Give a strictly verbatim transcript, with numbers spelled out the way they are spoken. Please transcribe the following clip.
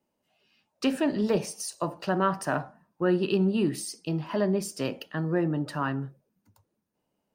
Different lists of climata were in use in Hellenistic and Roman time.